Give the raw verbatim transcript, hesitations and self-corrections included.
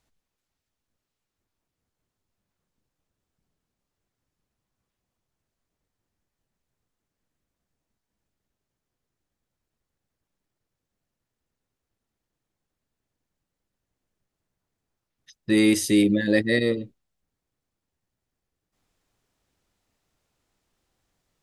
Sí, sí, me alejé.